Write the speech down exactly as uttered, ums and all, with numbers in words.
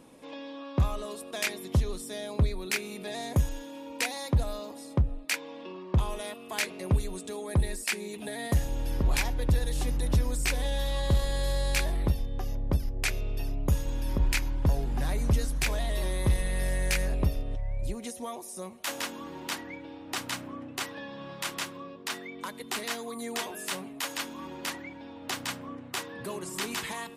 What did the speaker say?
All those things that you were saying we were leaving, there goes. All that fight that we was doing this evening, what happened to the shit that you were saying? Oh, now you just playing. You just want some. I can tell when you want some. Go to sleep half